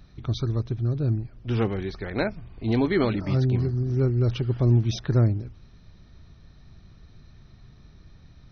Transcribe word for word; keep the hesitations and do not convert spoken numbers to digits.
i konserwatywne ode mnie. Dużo bardziej skrajne? I nie mówimy o Libickim. A dlaczego pan mówi skrajne?